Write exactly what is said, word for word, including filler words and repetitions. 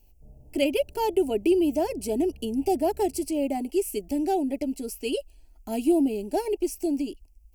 Credit card వడ్డీ మీద జనం ఇంతగా ఖర్చు చేయడానికి సిద్ధంగా ఉండటం చూస్తే అయోమయంగా అనిపిస్తుంది.